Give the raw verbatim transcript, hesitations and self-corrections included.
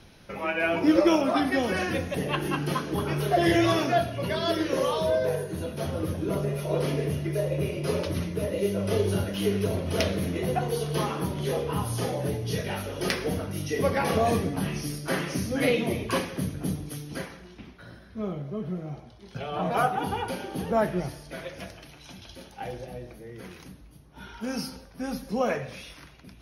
Keep going, keep going. Look out, dog. Look at me. No, don't turn around. Background. This, this pledge